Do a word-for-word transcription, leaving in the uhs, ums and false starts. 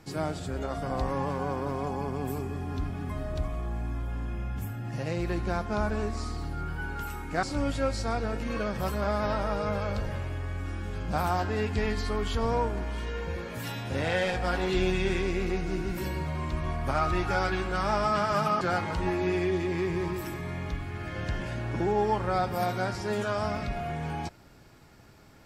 Hey, le capares, casujo sada gira hana, ale que so shows, everybody, bali garina, jamani, ura bagasera.